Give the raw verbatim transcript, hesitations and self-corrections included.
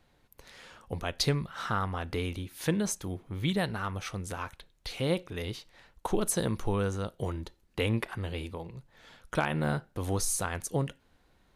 Und bei Tim Harmer Daily findest du, wie der Name schon sagt, täglich kurze Impulse und Denkanregungen, kleine Bewusstseins- und